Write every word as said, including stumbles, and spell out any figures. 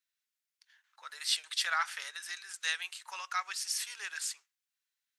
Quando eles tinham que tirar férias, eles devem que colocavam esses filler assim.